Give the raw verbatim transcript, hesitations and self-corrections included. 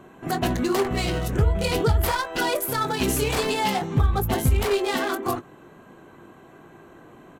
Любишь руки, глаза твои самые синие. Мама, спаси меня.